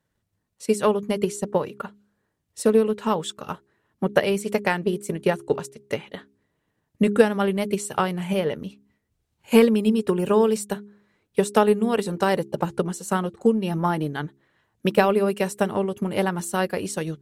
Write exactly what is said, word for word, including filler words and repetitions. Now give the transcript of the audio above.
Siis ollut netissä poika. Se oli ollut hauskaa, mutta ei sitäkään viitsinyt jatkuvasti tehdä. Nykyään mä olin netissä aina Helmi. Helmi-nimi tuli roolista, josta olin nuorison taidetapahtumassa saanut kunnian maininnan, mikä oli oikeastaan ollut mun elämässä aika iso juttu.